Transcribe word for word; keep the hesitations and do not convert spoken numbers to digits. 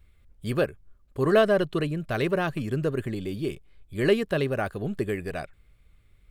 இவர் பொருளாதாரத் துறையின் தலைவராக இருந்தவர்களிலேயே இளைய தலைவராகவும் திகழ்கிறார்.